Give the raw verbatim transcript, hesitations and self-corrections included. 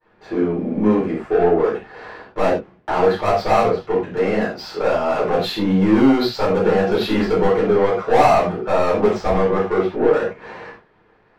to move you forward. But Alex Patsadas booked bands, uh, but she used some of the bands that she used to book into a club uh, with some of her first work.